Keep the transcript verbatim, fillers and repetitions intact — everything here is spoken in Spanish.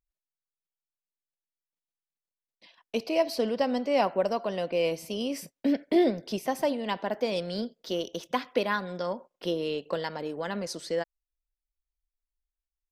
Estoy absolutamente de acuerdo con lo que decís. Quizás hay una parte de mí que está esperando que con la marihuana me suceda